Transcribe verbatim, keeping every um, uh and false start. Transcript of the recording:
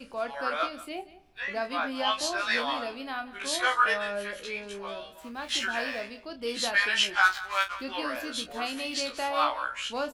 Record करके उसे रवि भैया को, यानी रवि नाम को सीमा के भाई रवि को दे जाते हैं, क्योंकि उसे दिखाई नहीं देता है। वो